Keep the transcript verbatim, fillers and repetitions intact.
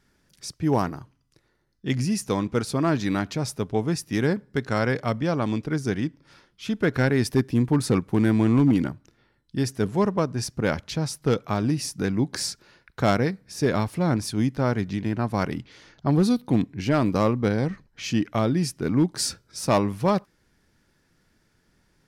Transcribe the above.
Spioana. Există un personaj în această povestire pe care abia l-am întrezărit și pe care este timpul să-l punem în lumină. Este vorba despre această Alice de Lux care se afla în suita reginei Navarei. Am văzut cum Jean d'Albert și Alice de Lux, salvat